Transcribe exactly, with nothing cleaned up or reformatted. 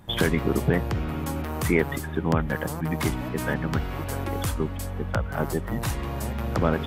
स्टडीको रूप में C F sixteen one data communication environment के स्कोप के साथ हाजिर हैं। हमारा